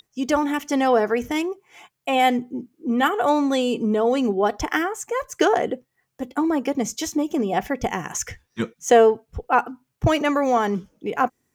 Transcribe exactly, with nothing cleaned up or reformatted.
You don't have to know everything. And not only knowing what to ask, that's good, but oh my goodness, just making the effort to ask. Yep. So uh, point number one,